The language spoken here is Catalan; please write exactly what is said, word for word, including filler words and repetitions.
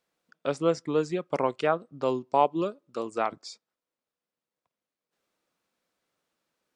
És l'església parroquial del poble dels Arcs.